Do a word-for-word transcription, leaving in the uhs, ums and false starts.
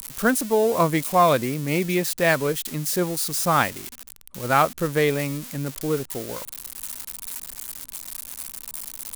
The principle of equality may be established in civil society without prevailing in the political world.